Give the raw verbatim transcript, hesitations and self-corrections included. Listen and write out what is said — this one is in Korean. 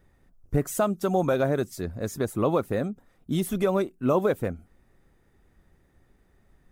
백삼 점 오 메가헤르츠 에스비에스 러브 에프엠, 이수경의 러브 에프엠.